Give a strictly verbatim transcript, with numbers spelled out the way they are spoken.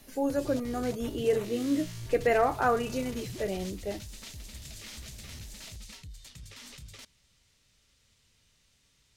fuso con il nome di Irving, che però ha origine differente.